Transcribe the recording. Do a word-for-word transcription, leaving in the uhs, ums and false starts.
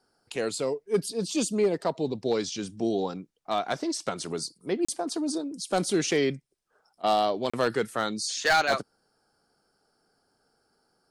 care. So it's it's just me and a couple of the boys just bool, and uh, I think Spencer was maybe Spencer was in Spencer Shade, uh, one of our good friends. Shout out.